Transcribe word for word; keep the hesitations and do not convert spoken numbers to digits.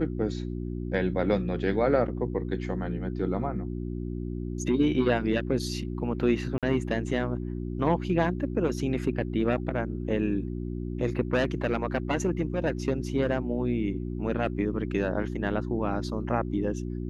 y pues el balón no llegó al arco porque Tchouaméni metió la mano. Sí, y había pues, como tú dices, una distancia no gigante, pero significativa para el, el que pueda quitar la mano. Capaz el tiempo de reacción sí era muy, muy rápido, porque al final las jugadas son rápidas